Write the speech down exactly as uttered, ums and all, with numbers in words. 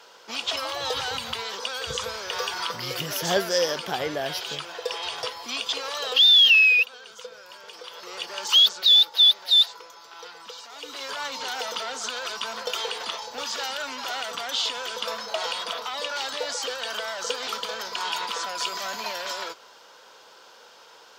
Videosu paylaştı.